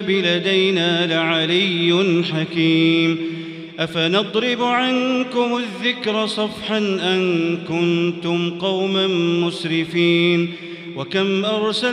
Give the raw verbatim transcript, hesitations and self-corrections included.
لدينا لعلي حكيم أفنضرب عنكم الذكر صفحا أن كنتم قوما مسرفين وكم أرسلنا